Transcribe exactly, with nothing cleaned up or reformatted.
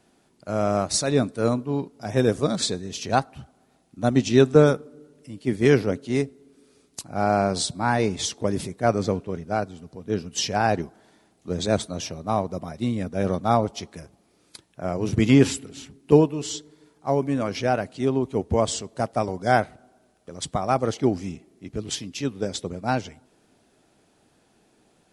uh, salientando a relevância deste ato, na medida em que vejo aqui as mais qualificadas autoridades do Poder Judiciário, do Exército Nacional, da Marinha, da Aeronáutica, uh, os ministros, todos a homenagear aquilo que eu posso catalogar, pelas palavras que ouvi e pelo sentido desta homenagem,